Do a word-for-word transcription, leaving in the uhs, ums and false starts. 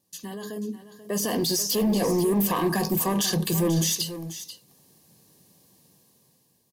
schnelleren, besser im System der Union verankerten Fortschritt gewünscht.